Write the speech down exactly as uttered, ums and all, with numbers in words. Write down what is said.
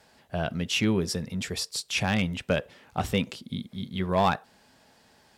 uh, matures and interests change. But I think y- you're right.